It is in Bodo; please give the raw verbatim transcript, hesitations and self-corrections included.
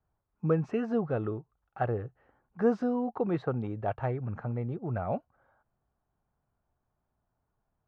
मोनसे जौगालु आरो गोजौ कमिसननि दाथाय मोनखांनायनि उनाव